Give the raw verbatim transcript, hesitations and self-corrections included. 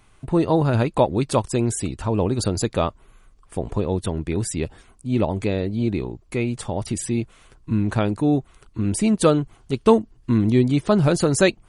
佩奧係喺國會作證時透露呢個信息㗎。蓬佩奧仲表示啊，伊朗嘅醫療基礎設施唔強固、唔先進，亦都唔願意分享信息。